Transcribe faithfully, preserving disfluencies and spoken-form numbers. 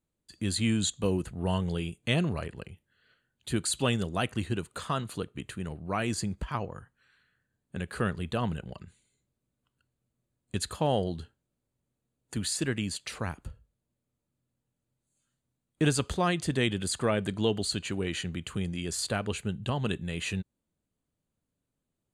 is used both wrongly and rightly to explain the likelihood of conflict between a rising power and a currently dominant one. It's called Thucydides' trap. It is applied today to describe the global situation between the establishment dominant nation